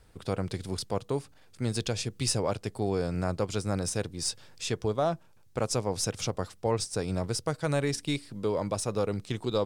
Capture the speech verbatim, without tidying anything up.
instruktorem tych dwóch sportów. W międzyczasie pisał artykuły na dobrze znany serwis Się Pływa, pracował w surf shopach w Polsce i na Wyspach Kanaryjskich, był ambasadorem kilku do